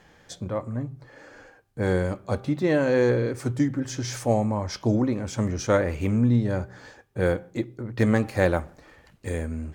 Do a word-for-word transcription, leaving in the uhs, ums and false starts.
kristendommen, ikke? Øh, og de der øh, fordybelsesformer og skolinger, som jo så er hemmelige, øh, det man kalder øh,